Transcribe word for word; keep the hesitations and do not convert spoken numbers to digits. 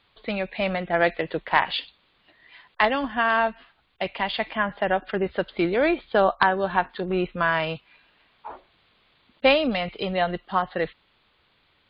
your payment directly to cash. I don't have a cash account set up for this subsidiary, so I will have to leave my payment in the undeposited